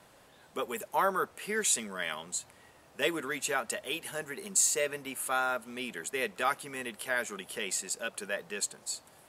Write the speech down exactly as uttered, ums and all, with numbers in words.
But with armor-piercing rounds, they would reach out to eight hundred seventy-five meters. They had documented casualty cases up to that distance.